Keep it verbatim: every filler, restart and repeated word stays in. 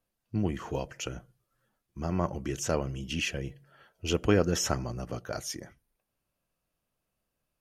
Mój chłopcze, mama obiecała mi dzisiaj, że pojadę sama na wakacje.